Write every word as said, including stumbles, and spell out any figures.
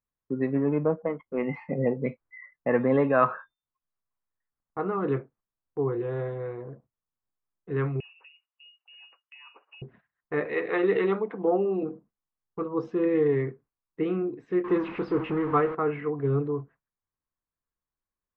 Inclusive, eu joguei bastante com ele. Era bem, era bem legal. Ah, não, ele é, pô, ele é, ele é, mu- é, é- ele, ele é muito bom quando você tem certeza de que o seu time vai estar jogando